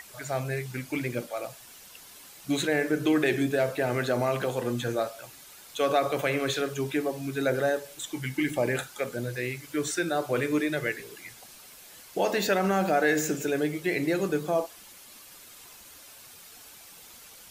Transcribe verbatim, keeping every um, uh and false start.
आपके सामने बिल्कुल नहीं कर पा रहा। दूसरे एंड पे दो डेब्यू थे आपके आमिर जमाल का, खुर्रम शहजाद का। चौथा आपका फ़हीम अशरफ, जो कि अब मुझे लग रहा है उसको बिल्कुल ही फारिग कर देना चाहिए, क्योंकि उससे ना बॉलिंग हो रही है ना बैटिंग हो रही है। बहुत ही शर्मनाक आ रहा है इस सिलसिले में, क्योंकि इंडिया को देखो आप